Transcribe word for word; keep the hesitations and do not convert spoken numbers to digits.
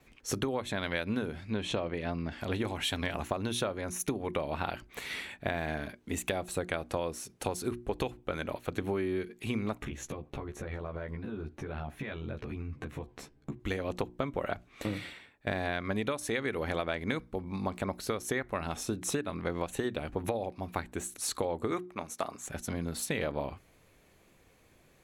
Så då känner vi att nu, nu kör vi en, eller jag känner i alla fall, nu kör vi en stor dag här. Eh, vi ska försöka ta oss, ta oss upp på toppen idag. För att det var ju himla trist att ha tagit sig hela vägen ut till det här fjället och inte fått uppleva toppen på det. Mm. Eh, men idag ser vi då hela vägen upp, och man kan också se på den här sydsidan där vi var tidigare på var man faktiskt ska gå upp någonstans. Eftersom vi nu ser var